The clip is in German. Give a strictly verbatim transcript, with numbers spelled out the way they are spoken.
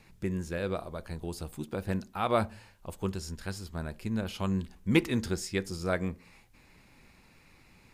bin selber aber kein großer Fußballfan, aber aufgrund des Interesses meiner Kinder schon mit interessiert, sozusagen,